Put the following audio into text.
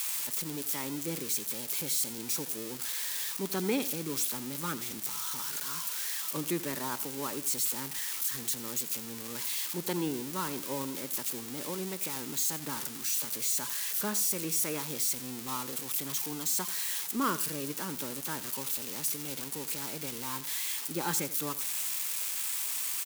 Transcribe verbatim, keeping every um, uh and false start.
nimittäin verisiteet Hessenin sukuun, mutta me edustamme vanhempaa haaraa. On typerää puhua itsestään, hän sanoi sitten minulle, mutta niin vain on, että kun me olimme käymässä Darmstadtissa, Kasselissa ja Hessenin vaaliruhtinaskunnassa, maakreivit antoivat aina kohteliaasti meidän kulkea edellään ja asettua